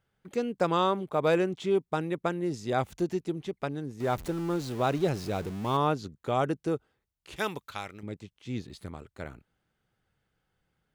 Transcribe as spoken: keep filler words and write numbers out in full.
ییٚتہِ کٮ۪ن تمام قبٲیلن چھِ پنٕنہِ پنٕنہِ ضِیافتہٕ تہٕ تِم چھِ پنٛنٮ۪ن ضِیافتن منٛز واریاہ زیادٕ ماز، گاڈٕ تہٕ کھٮ۪نٛبہٕ كھارنہٕ مٕتہِ چیٖز اِستعمال کران۔